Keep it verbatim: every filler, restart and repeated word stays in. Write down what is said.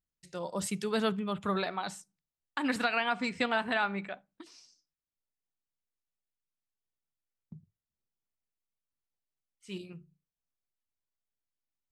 esto, o si tú ves los mismos problemas a nuestra gran afición a la cerámica. Sí,